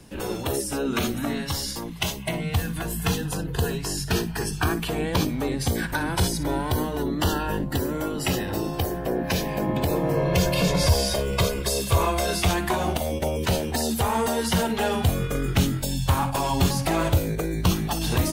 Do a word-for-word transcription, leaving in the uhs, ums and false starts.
Whistling this, everything's in place, cause I can't miss. I smile at my girls and blow a kiss. As far as I go, as far as I know,